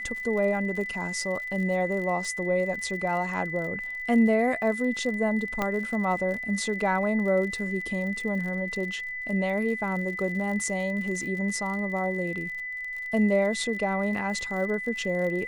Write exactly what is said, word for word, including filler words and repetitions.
took the way under the castle, and there they lost the way that Sir Galahad rode. And there evereach of them departed from other, and Sir Gawain rode till he came to an hermitage, and there he found the good man saying his evensong of Our Lady. And there Sir Gawain asked harbour for charity